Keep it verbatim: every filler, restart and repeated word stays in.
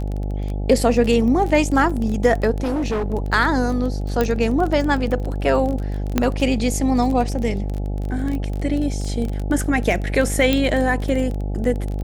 Eu só joguei uma vez na vida. Eu tenho um jogo há anos. Só joguei uma vez na vida porque o meu queridíssimo não gosta dele. Ai, que triste. Mas como é que é? Porque eu sei uh, aquele de-